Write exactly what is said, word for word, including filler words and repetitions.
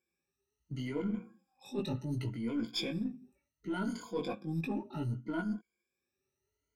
Biol, j.biolchen, plant j.unplant,